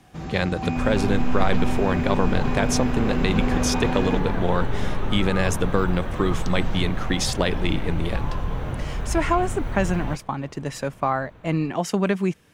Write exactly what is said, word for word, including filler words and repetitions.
Again, that the president bribed a foreign government, that's something that maybe could stick a little bit more, even as the burden of proof might be increased slightly in the end. So how has the president responded to this so far? And also, what have we